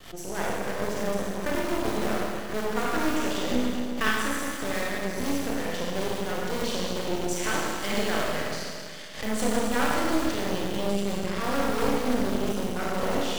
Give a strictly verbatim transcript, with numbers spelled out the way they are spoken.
His life that was known as a critical window where proper nutrition, access to care, and disease prevention laid the foundation for baby's health and development. And so the South Indian journey aims to empower rural communities in Bangladesh